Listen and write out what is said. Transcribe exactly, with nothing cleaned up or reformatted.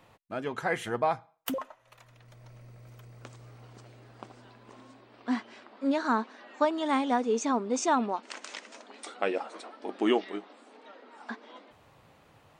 那就开始吧。哎，你好，欢迎您来了解一下我们的项目。哎呀，不不用不用。啊，